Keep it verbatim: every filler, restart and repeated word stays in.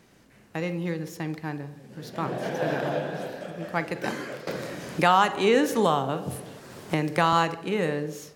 I didn't hear the same kind of response to that. I didn't quite get that. God is love, and God is